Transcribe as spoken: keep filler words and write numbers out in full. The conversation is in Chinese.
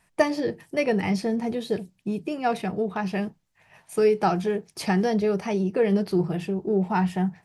但是那个男生他就是一定要选雾化生，所以导致全段只有他一个人的组合是雾化生，